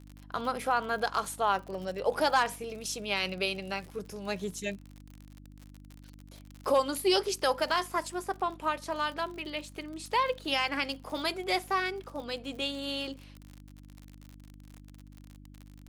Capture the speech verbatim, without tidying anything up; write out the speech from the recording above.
Ama şu an adı asla aklımda değil. O kadar silmişim yani beynimden kurtulmak için. Konusu yok işte, o kadar saçma sapan parçalardan birleştirmişler ki yani hani komedi desen komedi değil.